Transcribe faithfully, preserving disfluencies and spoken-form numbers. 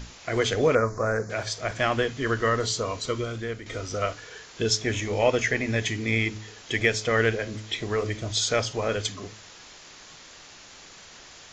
I wish I would have, but I, I found it regardless, so I'm so glad I did, because uh, this gives you all the training that you need to get started and to really become successful at it. It's a